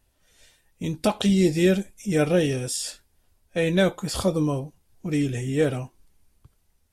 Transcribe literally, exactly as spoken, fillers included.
Inṭeq Yidir, irra-yas: Ayen akk i txedmeḍ ur yelhi ara.